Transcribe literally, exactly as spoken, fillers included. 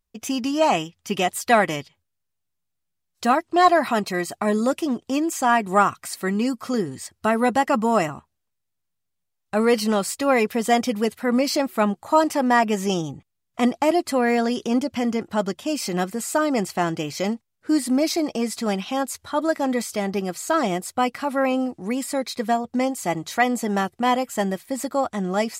T D A to get started. Dark Matter Hunters are looking inside rocks for new clues by Rebecca Boyle. Original story presented with permission from Quanta Magazine, an editorially independent publication of the Simons Foundation, whose mission is to enhance public understanding of science by covering research developments and trends in mathematics and the physical and life